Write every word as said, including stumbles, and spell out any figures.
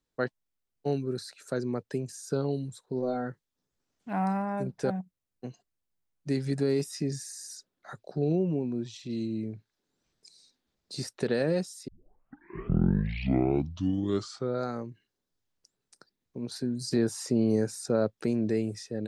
parte dos ombros, que faz uma tensão muscular. Ah, então, tá. Devido a esses acúmulos de de estresse, essa, vamos dizer assim, essa pendência, né?